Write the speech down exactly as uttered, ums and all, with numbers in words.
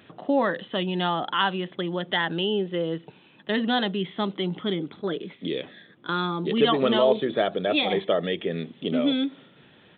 court. So, you know, obviously what that means is there's going to be something put in place. Yeah. Um, yeah we don't when know. When lawsuits happen, that's yeah. when they start making, you know, mm-hmm.